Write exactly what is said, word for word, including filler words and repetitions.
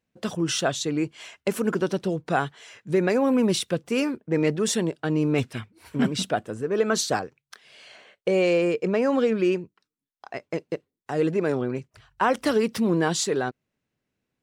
את החולשה שלי, איפה נקודות התורפה, והם היו אומרים לי משפטים, והם ידעו שאני אני מתה עם המשפט הזה, ולמשל, הם היו אומרים לי, הילדים היו אומרים לי, אל תראי תמונה שלה,